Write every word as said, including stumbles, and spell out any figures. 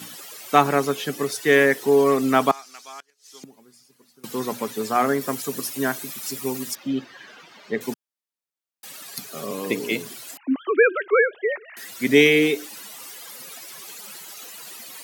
ta hra začne prostě jako nabá, nabádět k tomu, aby se prostě do toho zaplatil. Zároveň tam jsou prostě nějaký psychologický jako uh, kdy